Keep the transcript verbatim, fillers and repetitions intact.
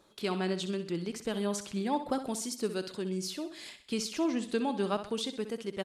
qui est en management de l'expérience client. Quoi consiste votre mission? Question justement de rapprocher peut-être les